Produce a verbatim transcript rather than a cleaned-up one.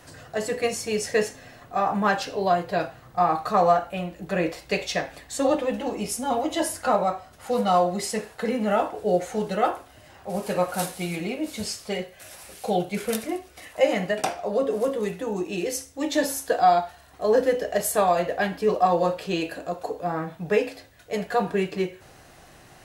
As you can see, it has a much lighter uh, color and great texture. So what we do is now we just cover for now with a clean wrap or food wrap, whatever country you live in, just uh, called differently. And what, what we do is we just uh, let it aside until our cake uh, uh, baked and completely